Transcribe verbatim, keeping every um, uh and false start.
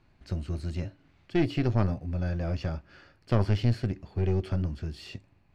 正说之见。这一期的话呢，我们来聊一下造车新势力回流传统车企。